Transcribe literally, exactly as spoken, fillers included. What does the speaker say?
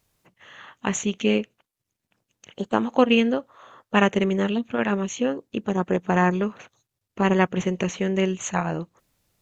Así que estamos corriendo para terminar la programación y para prepararlos para la presentación del sábado.